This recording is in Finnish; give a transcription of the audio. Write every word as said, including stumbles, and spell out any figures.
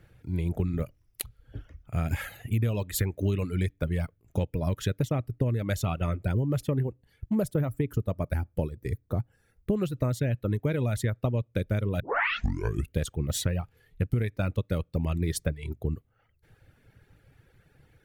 niin kuin, äh, ideologisen kuilun ylittäviä koplauksia, että saatte tuon ja me saadaan tämä. Mun mielestä se on, niin kuin, mun mielestä se on ihan fiksu tapa tehdä politiikkaa. Tunnustetaan se, että on niin kuin erilaisia tavoitteita erilaisia yhteiskunnassa ja, ja pyritään toteuttamaan niistä niin kuin